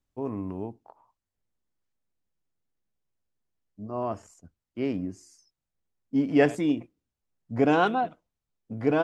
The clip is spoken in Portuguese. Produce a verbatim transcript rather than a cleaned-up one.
Ô, louco. Nossa, que isso. E, e, assim, grana, grana